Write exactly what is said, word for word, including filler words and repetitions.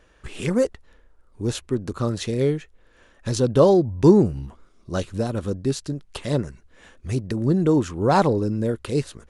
"Hear it?" whispered the concierge, as a dull boom, like that of a distant cannon, made the windows rattle in their casement.